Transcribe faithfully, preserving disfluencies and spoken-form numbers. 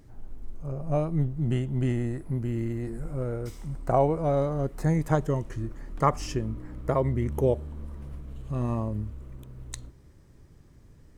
呃咪咪咪呃到呃聽太重去搭船到美國，嗯。